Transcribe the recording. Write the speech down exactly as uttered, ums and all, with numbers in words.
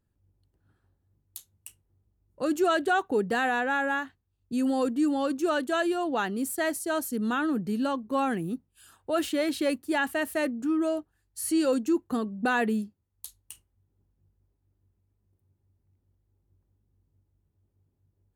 Ojú ọjọ́ kò dára rárá. Ìwọ̀n òdiwọ̀n ojú ọjọ́ yóò wà ní Sẹ́lsíọ́sì márùndínlọ́gọ́rin. Ó ṣeé ṣe kí afẹ́fẹ́ dúró sí ojú kan gbári.